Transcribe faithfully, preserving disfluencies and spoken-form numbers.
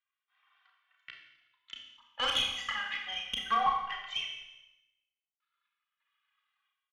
Очень страшное кино один.